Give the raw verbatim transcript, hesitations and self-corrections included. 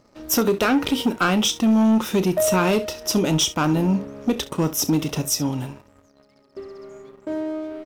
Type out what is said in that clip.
Zur gedanklichen Einstimmung für die Zeit zum Entspannen mit Kurzmeditationen.